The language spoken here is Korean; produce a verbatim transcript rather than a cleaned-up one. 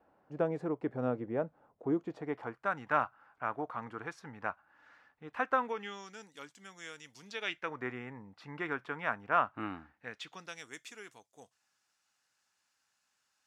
민주당이 새롭게 변화하기 위한 고육지책의 결단이다라고 강조를 했습니다. 이 탈당 권유는 열두 명 의원이 문제가 있다고 내린 징계 결정이 아니라 음. 예, 집권당의 외피를 벗고